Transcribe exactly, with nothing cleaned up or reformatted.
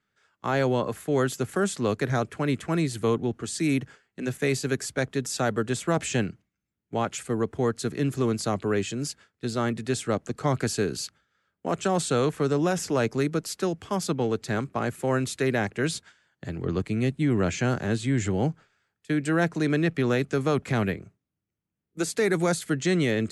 Iowa affords the first look at how twenty twenty's vote will proceed in the face of expected cyber disruption. Watch for reports of influence operations designed to disrupt the caucuses. Watch also for the less likely but still possible attempt by foreign state actors, and we're looking at you, Russia, as usual, to directly manipulate the vote counting. The state of West Virginia